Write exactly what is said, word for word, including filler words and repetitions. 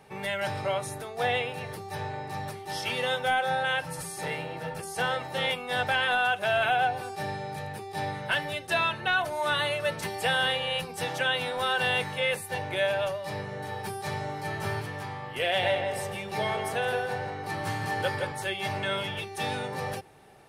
There across the way, she done got a lot to say, but there's something about her, and you don't know why, but you're dying to try. You wanna kiss the girl. Yes, you want her, look until you know you do.